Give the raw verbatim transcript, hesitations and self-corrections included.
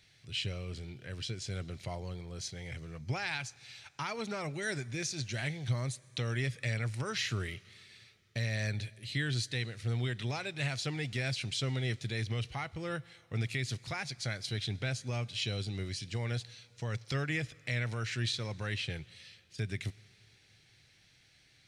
the shows, and ever since then I've been following and listening and having a blast. I was not aware that this is Dragon Con's thirtieth anniversary. And here's a statement from them. We are delighted to have so many guests from so many of today's most popular, or in the case of classic science fiction, best loved shows and movies to join us for our thirtieth anniversary celebration. Said the